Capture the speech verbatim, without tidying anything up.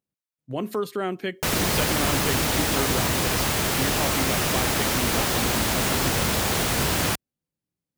one first round pick, two second round pick, two third round picks. You're talking about five picks in the top one.